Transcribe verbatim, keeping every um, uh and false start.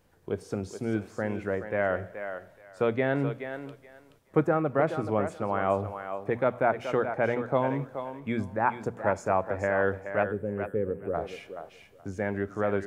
with some smooth fringe right there. So again, put down the brushes once in a while, pick up that short cutting comb, use that to press out the hair rather than your favorite brush. This is Andrew Carruthers.